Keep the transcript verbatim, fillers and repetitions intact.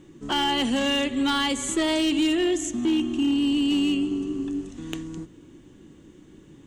I heard my Savior speaking.